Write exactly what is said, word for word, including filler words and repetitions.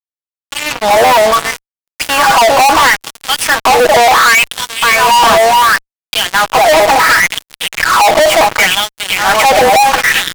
โอ้โหพี่เขาก็มาก็จะโอ้โหหายไปว่าเดี๋ยวเราก็จะหาเขาก็จะเดี๋ยวเราเดี๋ยวเราจะดูว่า